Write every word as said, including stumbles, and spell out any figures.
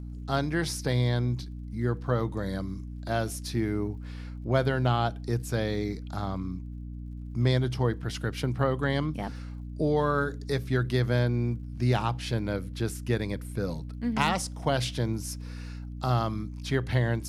understand your program as to whether or not it's a um, mandatory prescription program, yep. or if you're given the option of just getting it filled. Mm-hmm. Ask questions um, to your parents